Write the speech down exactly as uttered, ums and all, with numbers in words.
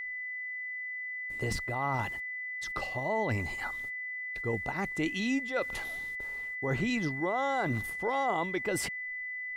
This God is calling him to go back to Egypt, where he's run from because